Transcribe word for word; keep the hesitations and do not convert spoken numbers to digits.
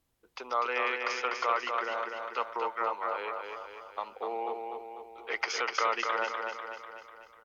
ਤੇ ਨਾਲੇ ਇੱਕ ਸਰਕਾਰੀ ਗ੍ਰਾਂਟ ਦਾ ਪ੍ਰੋਗਰਾਮ ਹੈ। ਹਮ ਉਹ ਇੱਕ ਸਰਕਾਰੀ ਗ੍ਰਾਂਟ